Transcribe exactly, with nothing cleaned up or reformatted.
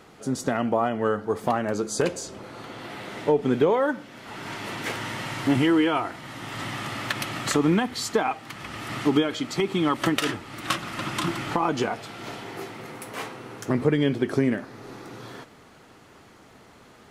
It's in standby and we're, we're fine as it sits. Open the door, and here we are. So the next step will be actually taking our printed project and putting it into the cleaner.